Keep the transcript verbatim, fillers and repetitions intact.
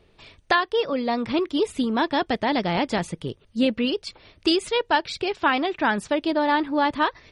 ताकि उल्लंघन की सीमा का पता लगाया जा सके। ये ब्रीच तीसरे पक्ष के फाइनल ट्रांसफर के दौरान हुआ था,